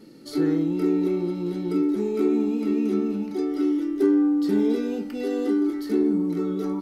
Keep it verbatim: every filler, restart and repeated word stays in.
Take it, take it to the Lord.